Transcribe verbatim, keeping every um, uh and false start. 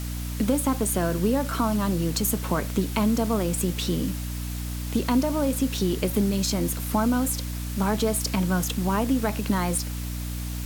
This episode, we are calling on you to support the N double A C P. The N double A C P is the nation's foremost, largest, and most widely recognized